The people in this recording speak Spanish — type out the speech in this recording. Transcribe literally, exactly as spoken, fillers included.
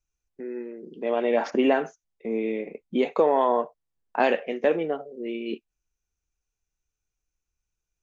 mm, de manera freelance. Eh, y es como, a ver, en términos de